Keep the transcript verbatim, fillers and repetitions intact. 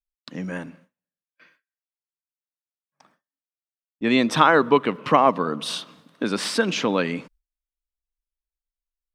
Amen. Yeah, the entire book of Proverbs is essentially